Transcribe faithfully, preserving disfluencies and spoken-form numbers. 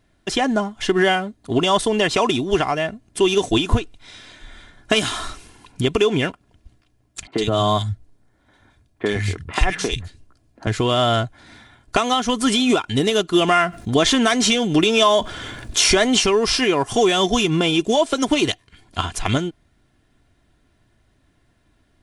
线呢，是不是？无聊送点小礼物啥的，做一个回馈。哎呀，也不留名。这个这是 Patrick， 他说刚刚说自己远的那个哥们儿，我是南秦五零一全球室友后援会美国分会的啊，咱们